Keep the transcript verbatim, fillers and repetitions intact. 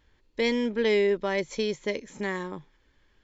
Bin Blue by T six now.